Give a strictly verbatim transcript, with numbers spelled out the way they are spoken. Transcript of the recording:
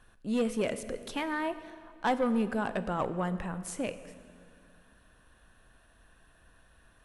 Yes, yes, but can I? I've only got about one pound six.